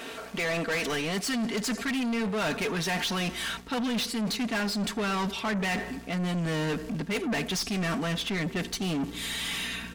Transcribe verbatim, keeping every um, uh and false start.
daring greatly. And it's a, it's a pretty new book. It was actually published in two thousand twelve, hardback, and then the, the paperback just came out last year in fifteen.